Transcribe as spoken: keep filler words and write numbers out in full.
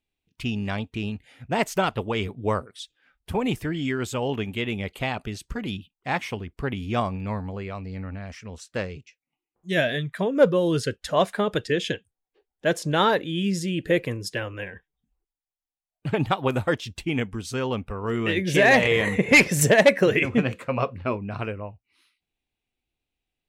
eighteen, nineteen. That's not the way it works. twenty-three years old and getting a cap is pretty, actually pretty young normally on the international stage. Yeah, and CONMEBOL is a tough competition. That's not easy pickings down there. Not with Argentina, Brazil, and Peru, and exactly. Chile. And, exactly. When they come up, no, not at all.